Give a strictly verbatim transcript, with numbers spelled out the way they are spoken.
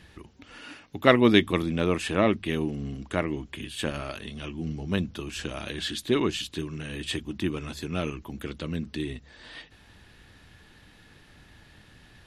O cargo de coordinador xeral, que é un cargo que xa en algún momento xa existeu, existe unha executiva nacional concretamente